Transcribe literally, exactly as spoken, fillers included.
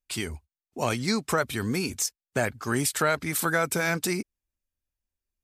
Q. While you prep your meats, that grease trap you forgot to empty